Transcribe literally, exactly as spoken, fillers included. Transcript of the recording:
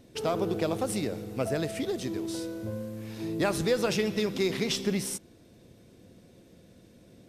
Gostava do que ela fazia, mas ela é filha de Deus. E às vezes a gente tem o que? Restrição.